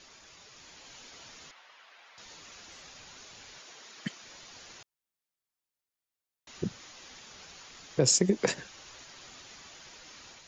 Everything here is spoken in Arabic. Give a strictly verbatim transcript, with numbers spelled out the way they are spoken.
بس كده.